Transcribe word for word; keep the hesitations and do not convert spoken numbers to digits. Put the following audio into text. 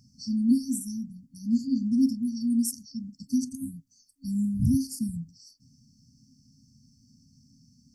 حنميها زيادة يعني احنا عندنا طبيعة هو نسأل حد أكلت ايه؟ أو رايح فين؟